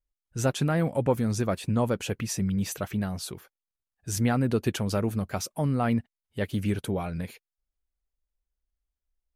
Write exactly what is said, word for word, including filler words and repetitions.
Zaczynają obowiązywać nowe przepisy ministra finansów. Zmiany dotyczą zarówno kas online, jak i wirtualnych.